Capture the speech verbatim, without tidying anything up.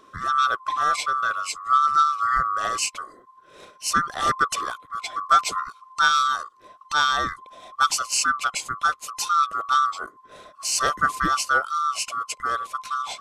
You need a person that is rather your master. Some appetite which habitually died, died, makes it subject to forget fatigue or danger, sacrifice their eyes to its gratification.